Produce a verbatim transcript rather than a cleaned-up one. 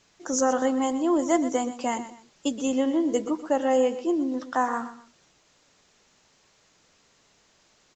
Mi k-ẓerreɣ iman-iw d amdan kan, i d-ilulen deg ukerra-agi n lqaɛa.